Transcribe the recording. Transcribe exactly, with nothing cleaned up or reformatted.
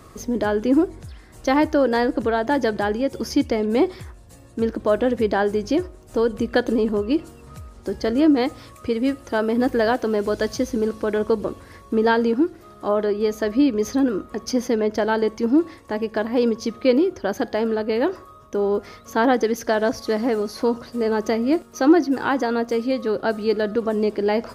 इसमें डाल दी हूँ। चाहे तो नारियल का बुरादा जब डालिए तो उसी टाइम में मिल्क पाउडर भी डाल दीजिए, तो दिक्कत नहीं होगी। तो चलिए, मैं फिर भी थोड़ा मेहनत लगा तो मैं बहुत अच्छे से मिल्क पाउडर को मिला ली हूँ और ये सभी मिश्रण अच्छे से मैं चला लेती हूँ ताकि कढ़ाई में चिपके नहीं, थोड़ा सा टाइम लगेगा। तो सारा जब इसका रस जो है वो सोख लेना चाहिए, समझ में आ जाना चाहिए जो अब ये लड्डू बनने के लायक